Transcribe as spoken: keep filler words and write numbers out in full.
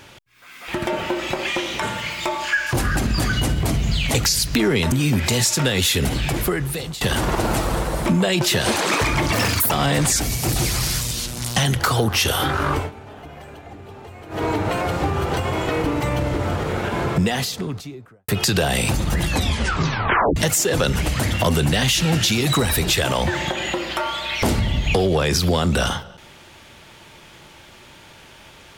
Experience new destination for adventure, nature, science, and culture. National Geographic Today at seven on the National Geographic Channel. Always wonder.